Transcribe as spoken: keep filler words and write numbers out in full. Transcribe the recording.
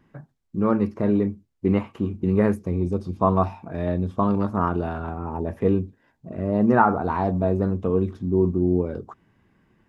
نقعد نتكلم، بنحكي، بنجهز تجهيزات الفرح، آه، نتفرج مثلا على على فيلم، آه، نلعب ألعاب بقى زي ما انت قلت، لودو،